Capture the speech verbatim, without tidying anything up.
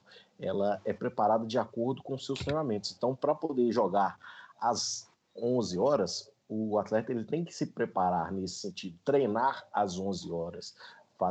ela é preparada de acordo com os seus treinamentos. Então, para poder jogar às onze horas, o atleta ele tem que se preparar nesse sentido, treinar às onze horas,